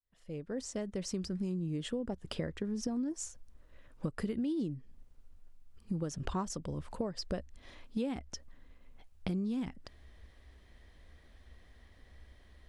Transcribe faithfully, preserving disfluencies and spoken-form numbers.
Faber said there seemed something unusual about the character of his illness. What could it mean? It wasn't possible, of course, but yet, and yet...